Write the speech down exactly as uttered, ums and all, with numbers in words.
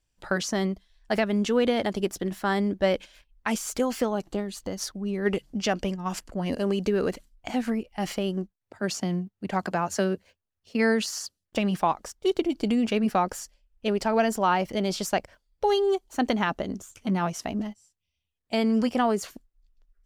person. Like, I've enjoyed it and I think it's been fun, but I still feel like there's this weird jumping off point, and we do it with every effing person we talk about. So here's Jamie Foxx, do do do do do Jamie Foxx, and we talk about his life, and it's just like, boing, something happens, and now he's famous. And we can always